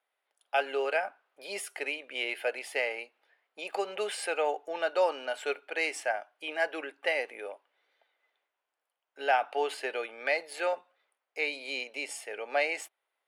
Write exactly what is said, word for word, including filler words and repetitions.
Allora gli scribi e i farisei gli condussero una donna sorpresa in adulterio, la posero in mezzo e gli dissero: Maestro,